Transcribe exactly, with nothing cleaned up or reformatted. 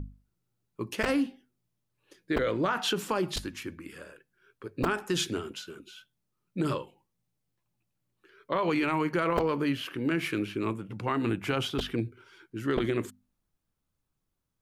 Okay? There are lots of fights that should be had, but not this nonsense. No. Oh, well, you know, we got all of these commissions. You know, the Department of Justice can, is really going to